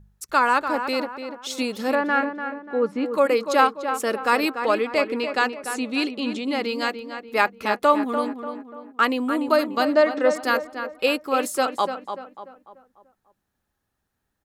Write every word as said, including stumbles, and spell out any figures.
काळा खातीर श्रीधरनान कोझिकोडेच्या सरकारी पॉलिटेक्निकांत सिव्हिल इंजिनियरिंगांत व्याख्यातो म्हणून आनी मुंबय बंदर ट्रस्टांत एक वर्स